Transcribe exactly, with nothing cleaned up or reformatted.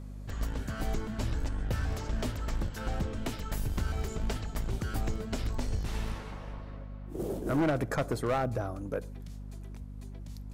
I'm going to have to cut this rod down, but